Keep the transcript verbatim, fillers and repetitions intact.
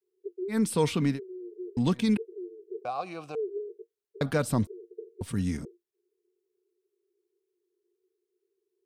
in social media, looking to the value of the, I've got something for you.